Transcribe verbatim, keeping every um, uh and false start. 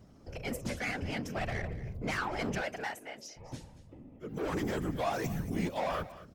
Instagram and Twitter. Now enjoy the message. Good morning, everybody. We are